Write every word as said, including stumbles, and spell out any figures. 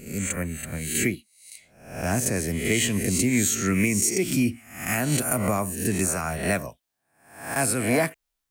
in twenty twenty-three. That's as inflation continues to remain sticky and above the desired level. As a reaction